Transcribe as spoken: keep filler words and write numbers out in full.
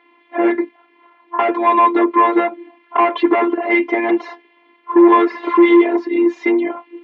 Greg had one older brother, Archibald A. Tennant, who was three years his senior.